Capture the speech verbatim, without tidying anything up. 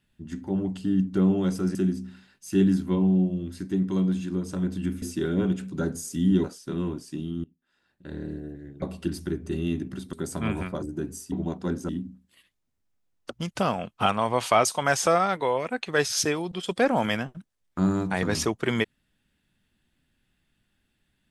de como que estão essas, se eles, se eles vão, se tem planos de lançamento de esse ano, tipo da D C, ou ação, assim, é, o que que eles pretendem para essa nova Uhum. fase da D C, como atualizar. Então, a nova fase começa agora, que vai ser o do Super-Homem, né? Ah, Aí tá. vai ser o primeiro